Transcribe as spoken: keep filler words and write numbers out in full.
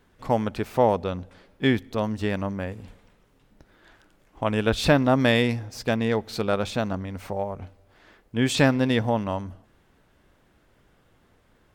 kommer till Fadern utom genom mig. Har ni lärt känna mig ska ni också lära känna min far. Nu känner ni honom